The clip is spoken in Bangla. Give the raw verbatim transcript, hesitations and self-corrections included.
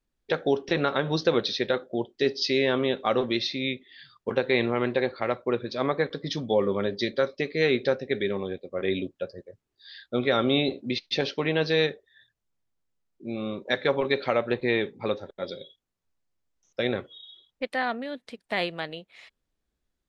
এটা করতে না, আমি বুঝতে পারছি সেটা করতে চেয়ে আমি আরো বেশি ওটাকে এনভায়রনমেন্টটাকে খারাপ করে ফেলছি। আমাকে একটা কিছু বলো, মানে যেটা থেকে এটা থেকে বেরোনো যেতে পারে, এই লুপটা থেকে। কারণ কি, আমি বিশ্বাস করি না যে উম একে অপরকে খারাপ রেখে ভালো থাকা যায়, তাই না? এটা আমিও ঠিক তাই মানি।